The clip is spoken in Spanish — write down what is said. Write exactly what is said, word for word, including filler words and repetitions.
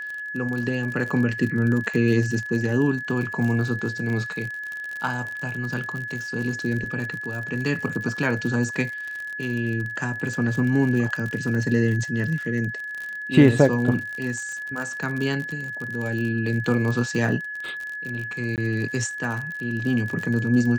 lo moldean para convertirlo en lo que es después de adulto, el cómo nosotros tenemos que adaptarnos al contexto del estudiante para que pueda aprender, porque pues claro, tú sabes que eh, cada persona es un mundo y a cada persona se le debe enseñar diferente. Sí, Y eso exacto. aún es más cambiante de acuerdo al entorno social en el que está el niño, porque no es lo mismo